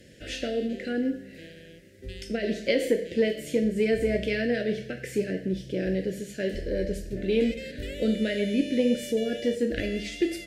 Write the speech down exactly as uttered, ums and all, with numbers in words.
abstauben kann, weil ich esse Plätzchen sehr, sehr gerne, aber ich backe sie halt nicht gerne. Das ist halt äh, das Problem. Und meine Lieblingssorte sind eigentlich Spitzbuben.